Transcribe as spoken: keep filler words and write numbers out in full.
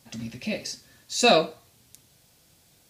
to be the case. So